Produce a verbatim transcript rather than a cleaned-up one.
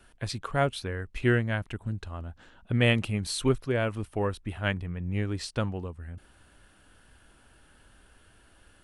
As he crouched there, peering after Quintana, a man came swiftly out of the forest behind him and nearly stumbled over him.